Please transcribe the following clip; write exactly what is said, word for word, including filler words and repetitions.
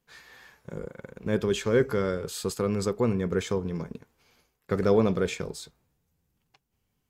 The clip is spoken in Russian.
на этого человека со стороны закона не обращал внимания, когда он обращался.